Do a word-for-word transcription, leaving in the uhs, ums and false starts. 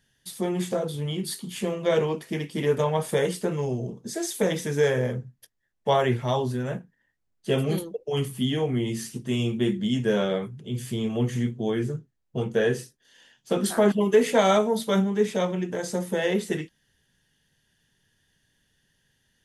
Isso foi nos Estados Unidos que tinha um garoto que ele queria dar uma festa no. Essas festas é party house, né? Que é muito Sim. comum em filmes, que tem bebida, enfim, um monte de coisa acontece. Só que os pais não deixavam, os pais não deixavam ele dar essa festa, ele